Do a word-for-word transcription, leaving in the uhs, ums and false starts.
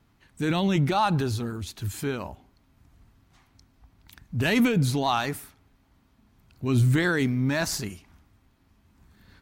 that only God deserves to fill. David's life was very messy.